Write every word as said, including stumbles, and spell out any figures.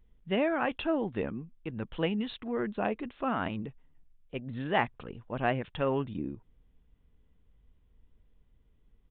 There I told them, in the plainest words I could find, exactly what I have told you.